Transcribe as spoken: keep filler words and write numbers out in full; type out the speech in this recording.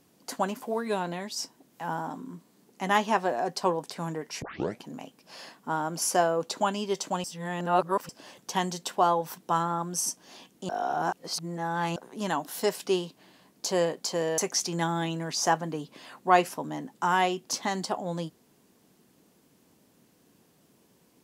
twenty-four gunners, um, and I have a, a total of two hundred shooters I can make. Um, so twenty to twenty, ten to twelve bombs, uh, nine, you know, fifty to to sixty-nine or seventy riflemen. I tend to only